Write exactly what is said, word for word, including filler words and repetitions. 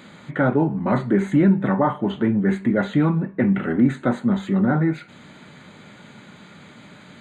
Ha publicado más de cien trabajos de investigación en revistas nacionales